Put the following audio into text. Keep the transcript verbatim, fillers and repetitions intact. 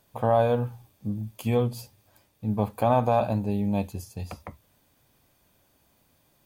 Crier Guilds in both Canada and the United States.